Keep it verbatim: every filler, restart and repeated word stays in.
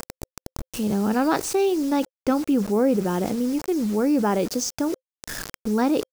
You know, and I'm not saying, like, don't be worried about it. I mean, you can worry about it, just don't let it